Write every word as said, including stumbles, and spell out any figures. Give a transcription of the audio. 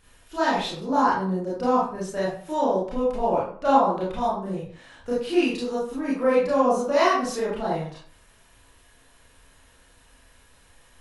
Flash of lightning in the darkness, their full purport dawned upon me, the key to the three great doors of the atmosphere plant.